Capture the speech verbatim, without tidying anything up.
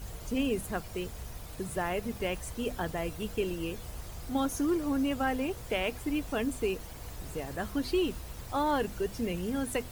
مجھے اس ہفتے زائد ٹیکس کی ادائیگی کے لیے موصول ہونے والے ٹیکس ری فنڈ سے زیادہ خوشی اور کچھ نہیں ہو سکتی۔